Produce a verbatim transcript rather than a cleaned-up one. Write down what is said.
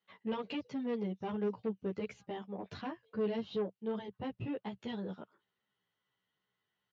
L'enquête menée par le groupe d'experts montra que l'avion n'aurait pas pu atterrir.